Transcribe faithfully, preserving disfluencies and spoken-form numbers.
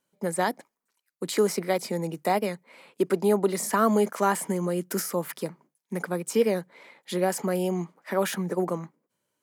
назад училась играть ее на гитаре, и под нее были самые классные мои тусовки на квартире, живя с моим хорошим другом.